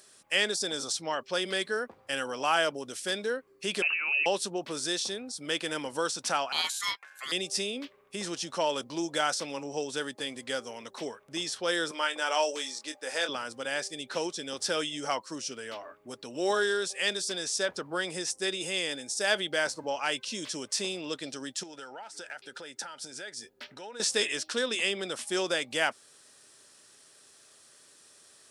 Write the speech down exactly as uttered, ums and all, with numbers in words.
Anderson is a smart playmaker and a reliable defender. He can play multiple positions, making him a versatile asset for any team. He's what you call a glue guy, someone who holds everything together on the court. These players might not always get the headlines, but ask any coach and they'll tell you how crucial they are. With the Warriors, Anderson is set to bring his steady hand and savvy basketball I Q to a team looking to retool their roster after Klay Thompson's exit. Golden State is clearly aiming to fill that gap